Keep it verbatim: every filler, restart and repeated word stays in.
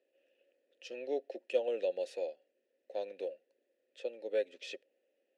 중국 국경을 넘어서 광동 천구백육십